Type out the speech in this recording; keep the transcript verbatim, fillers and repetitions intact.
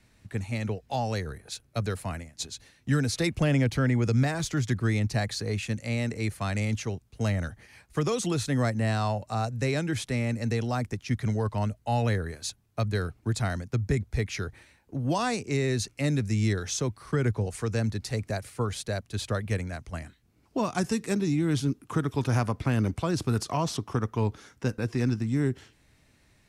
can handle all areas of their finances. You're an estate planning attorney with a master's degree in taxation and a financial planner. For those listening right now, uh, they understand and they like that you can work on all areas of their retirement, the big picture. Why is end of the year so critical for them to take that first step to start getting that plan? Well, I think end of the year isn't critical to have a plan in place, but it's also critical that at the end of the year,